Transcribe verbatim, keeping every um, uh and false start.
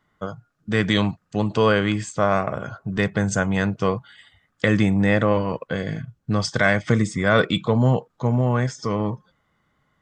desde un punto de vista de pensamiento, el dinero eh, nos trae felicidad y cómo, cómo esto